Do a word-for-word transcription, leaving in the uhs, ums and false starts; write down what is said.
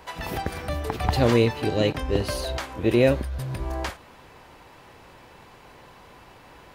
Tell me if you like this video.